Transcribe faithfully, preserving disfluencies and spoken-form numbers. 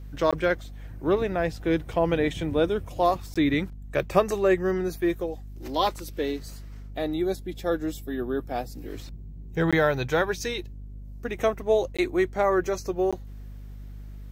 objects. Really nice, good combination. Leather cloth seating. Got tons of leg room in this vehicle, lots of space, and U S B chargers for your rear passengers. Here we are in the driver's seat. Pretty comfortable, eight way power adjustable.